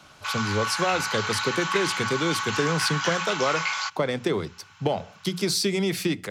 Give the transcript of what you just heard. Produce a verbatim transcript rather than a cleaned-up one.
Questão dos votos válidos, caiu para cinquenta e três, cinquenta e dois, cinquenta e um, cinquenta, agora quarenta e oito. Bom, o que, que isso significa?